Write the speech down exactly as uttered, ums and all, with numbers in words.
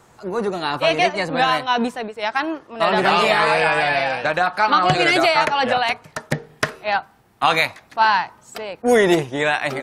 Gue juga nggak hafal liriknya sebenarnya. Nggak bisa bisa ya kan mendadak. Oh, iya, iya, iya, iya. Dadakan. Maklumin aja ya kalau jelek. Yuk. Oke. Five, six. Wih nih gila.